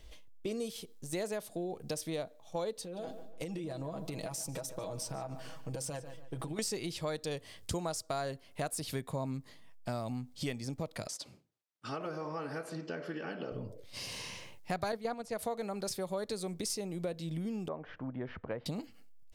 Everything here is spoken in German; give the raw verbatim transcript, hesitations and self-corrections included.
bin ich sehr, sehr froh, dass wir heute, Ende Januar, den ersten Gast bei uns haben. Und deshalb begrüße ich heute Thomas Ball. Herzlich willkommen ähm, hier in diesem Podcast. Hallo Herr Horn, herzlichen Dank für die Einladung. Herr Ball, wir haben uns ja vorgenommen, dass wir heute so ein bisschen über die Lünendonk-Studie sprechen.